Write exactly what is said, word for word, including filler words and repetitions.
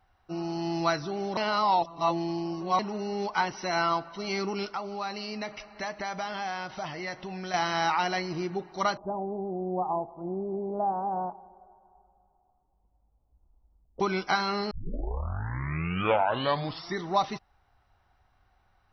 وزورا وقالوا أساطير الأولين اكتتبها فهي تملى عليه بكرة وأصيلا قل أن يعلم السر في